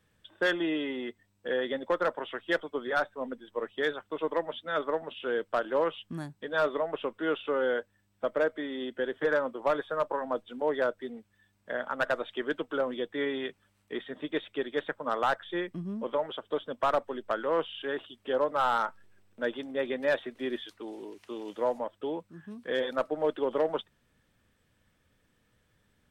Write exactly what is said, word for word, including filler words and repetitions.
θέλει ε, γενικότερα προσοχή αυτό το διάστημα με τις βροχές. Αυτός ο δρόμος είναι ένας δρόμος ε, παλιός, ναι. είναι ένας δρόμος ο οποίος ε, θα πρέπει η περιφέρεια να το βάλει σε ένα προγραμματισμό για την ε, ανακατασκευή του πλέον, γιατί οι συνθήκες οι καιρικές έχουν αλλάξει. Mm-hmm. Ο δρόμος αυτός είναι πάρα πολύ παλιός, έχει καιρό να, να γίνει μια γενναία συντήρηση του, του δρόμου αυτού. Mm-hmm. Ε, να πούμε ότι ο δρόμος